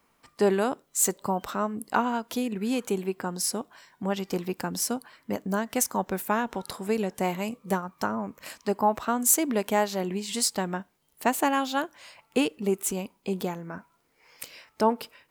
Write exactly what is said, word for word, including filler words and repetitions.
De là, c'est de comprendre, ah, OK, lui est élevé comme ça, moi j'ai été élevé comme ça. Maintenant, qu'est-ce qu'on peut faire pour trouver le terrain d'entente, de comprendre ses blocages à lui, justement, face à l'argent et les tiens également. Donc,